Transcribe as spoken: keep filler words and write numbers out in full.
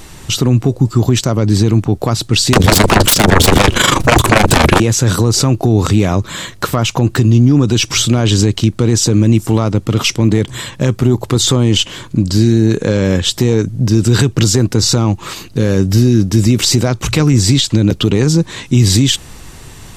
Mostra um pouco o que o Rui estava a dizer, um pouco quase parecido com o que estávamos a ver o documentário. E essa relação com o real, que faz com que nenhuma das personagens aqui pareça manipulada para responder a preocupações de, uh, de, de representação, uh, de, de diversidade, porque ela existe na natureza, existe